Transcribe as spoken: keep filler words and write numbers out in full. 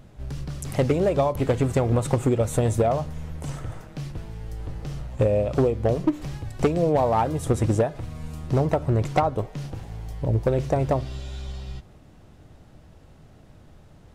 É bem legal o aplicativo, tem algumas configurações dela. É, o é bom. Tem um alarme se você quiser. Não está conectado? Vamos conectar então.